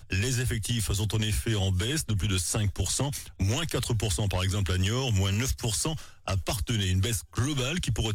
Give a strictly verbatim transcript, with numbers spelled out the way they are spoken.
Les effectifs sont en effet en baisse de plus de cinq pour cent, moins quatre pour cent par exemple à Niort, moins neuf pour cent à Parthenay. Une baisse globale qui pourrait